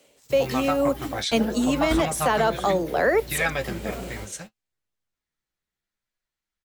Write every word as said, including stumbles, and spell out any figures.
you and even set up alerts